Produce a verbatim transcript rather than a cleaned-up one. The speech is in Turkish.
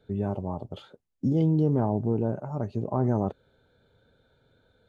bir yer vardır. Yengemi al böyle herkes agalar